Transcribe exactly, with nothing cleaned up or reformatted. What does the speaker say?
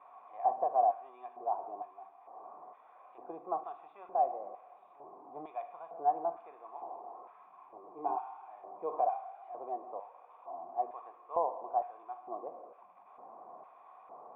明日からじゅうにがつが始まります。クリスマスの主集会で準備が忙しくなりますけれども、今、今日からアドベント、対抗節を迎えておりますので、